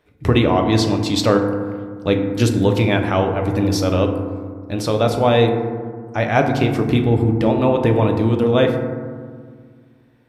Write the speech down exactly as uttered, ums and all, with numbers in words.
pretty obvious once you start like just looking at how everything is set up. And so that's why I advocate for people who don't know what they want to do with their life.